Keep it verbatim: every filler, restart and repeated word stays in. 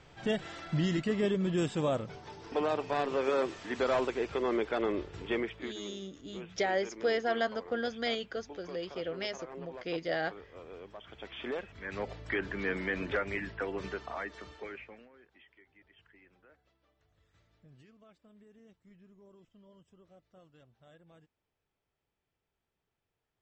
Biylike gelim müdösü var. Bular bardığı liberaldık ekonomikanın yemiş tüylüğü. Y ya después hablando con los médicos pues le dijeron eso, como que ya başka kişiler men okup geldim men жаңы эл табылам dep aytıp koyuşoň işke giriş kıyında. Yıl baştan beri Küydürgü Orusu'nun onuncu kattaldı. Ayrım